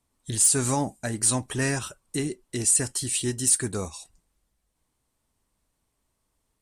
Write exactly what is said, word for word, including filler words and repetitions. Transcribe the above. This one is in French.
Il se vend à exemplaires et est certifié disque d'or.